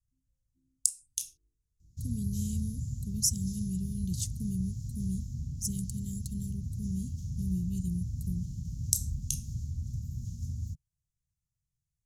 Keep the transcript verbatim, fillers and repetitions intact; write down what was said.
kkumi n'emu kubisaamu emirundi kikumi mu kkumi zenkanankana lukumi mu bibiri mu kkumi.